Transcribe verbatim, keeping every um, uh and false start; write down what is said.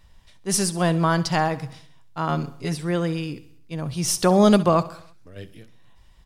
This is when Montag um, is really, you know, he's stolen a book. Right. Yeah.